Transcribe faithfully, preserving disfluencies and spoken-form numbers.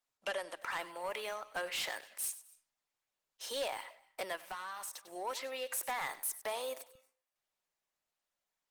but in the primordial oceans. Here, in a vast watery expanse bathed